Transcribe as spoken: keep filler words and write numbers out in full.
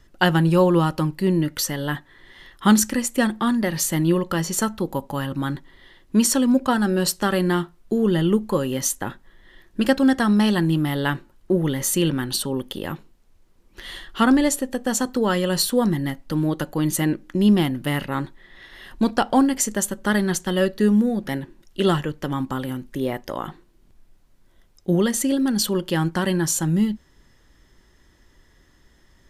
Aivan jouluaaton kynnyksellä Hans Christian Andersen julkaisi satukokoelman, missä oli mukana myös tarina Ole Lukojesta, mikä tunnetaan meillä nimellä Ole Silmänsulkija. Harmillisesti tätä satua ei ole suomennettu muuta kuin sen nimen verran, mutta onneksi tästä tarinasta löytyy muuten ilahduttavan paljon tietoa. Ole Silmänsulkija on tarinassa myytti.